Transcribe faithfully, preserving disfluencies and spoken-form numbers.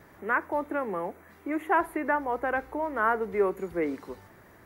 na contramão e o chassi da moto era clonado de outro veículo.